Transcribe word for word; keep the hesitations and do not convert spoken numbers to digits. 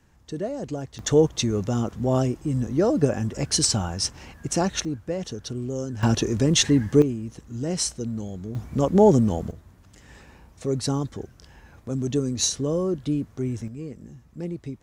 Today I'd like to talk to you about why in yoga and exercise it's actually better to learn how to eventually breathe less than normal, not more than normal. For example, when we're doing slow, deep breathing in, many people